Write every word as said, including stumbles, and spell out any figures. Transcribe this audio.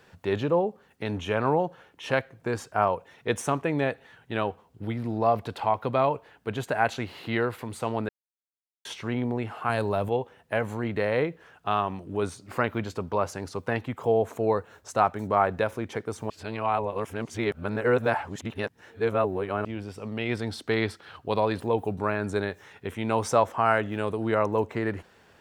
digital in general, check this out. It's something that, you know, we love to talk about, but just to actually hear from someone that's extremely high level every day um, was frankly just a blessing. So thank you, Cole, for stopping by. Definitely check this one. Use this amazing space with all these local brands in it. If you know Self-Hired, you know that we are located